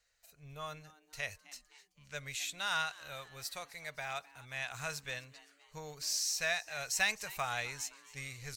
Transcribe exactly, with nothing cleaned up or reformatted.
Nun Tet. The Mishnah uh, was talking about a, man, a husband who sa- uh, sanctifies the his